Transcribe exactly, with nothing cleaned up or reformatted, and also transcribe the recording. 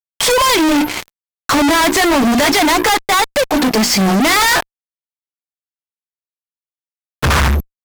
つまり、この技も無駄じゃなかったってことですよね。